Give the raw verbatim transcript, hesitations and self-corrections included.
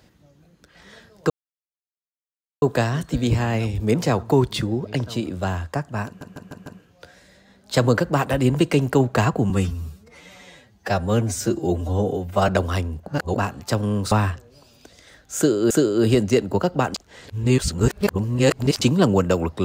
Câu Cá ti vi hai mến chào cô chú, anh chị và các bạn. Chào mừng các bạn đã đến với kênh Câu Cá của mình. Cảm ơn sự ủng hộ và đồng hành của các bạn trong qua. Sự sự hiện diện của các bạn nếu người nhất chính là nguồn động lực